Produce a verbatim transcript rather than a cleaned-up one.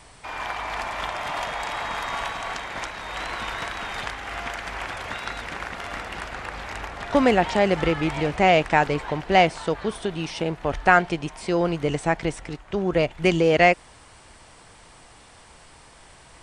Come la celebre biblioteca del complesso custodisce importanti edizioni delle Sacre Scritture, delle Re